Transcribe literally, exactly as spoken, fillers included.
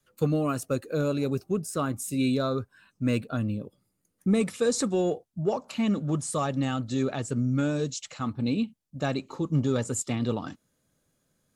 For more, I spoke earlier with Woodside C E O Meg O'Neill. Meg, first of all, what can Woodside now do as a merged company that it couldn't do as a standalone?